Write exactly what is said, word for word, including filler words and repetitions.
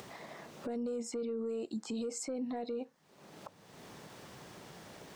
banezerewe igihe sentare